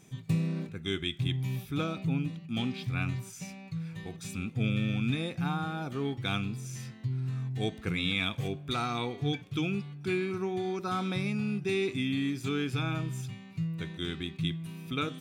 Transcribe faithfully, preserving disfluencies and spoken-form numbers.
Der Göbekipfler und Monstranz wachsen ohne Arroganz. Ob grün, ob blau, ob dunkelrot, am Ende ist alles eins. Der Göbekipfler